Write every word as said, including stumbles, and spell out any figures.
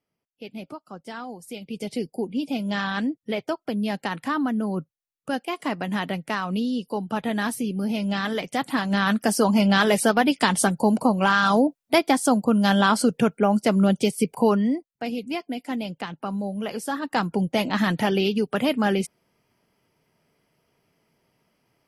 เหตุให้พวกเขาเจ้าเสี่ยงที่จะถูกขูดรีดแรงงานและตกเป็นเหยื่อการค้ามนุษย์เพื่อแก้ไขปัญหาดังกล่าวนี้กรมพัฒนาฝีมือแรงงานและจัดหางานกระทรวงแรงงานและสวัสดิการสังคมของลาวได้จัดส่งคนงานลาวสุดทดลองจำนวนเจ็ดสิบคนไปเฮ็ดเวียกในแขนงการประมงและอุตสาหกรรมปรุงแต่งอาหารทะเลอยู่ประเทศมาเลเซีย